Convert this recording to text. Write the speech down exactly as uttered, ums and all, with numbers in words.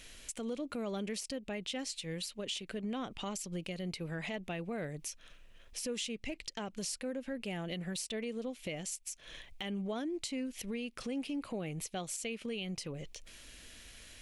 The little girl understood by gestures what she could not possibly get into her head by words, so she picked up the skirt of her gown in her sturdy little fists, and one, two, three clinking coins fell safely into it.